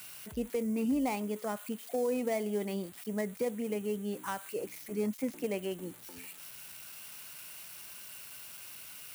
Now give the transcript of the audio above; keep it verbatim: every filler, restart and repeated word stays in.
Market पे नहीं लाएंगे तो आपकी कोई वैल्यू नहीं। कीमत जब भी लगेगी आपके एक्सपीरियंसेस की लगेगी।